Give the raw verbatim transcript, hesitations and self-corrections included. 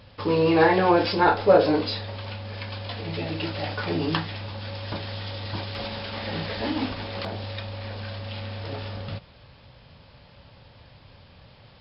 clean. I know it's not pleasant. I gotta get that clean. Okay.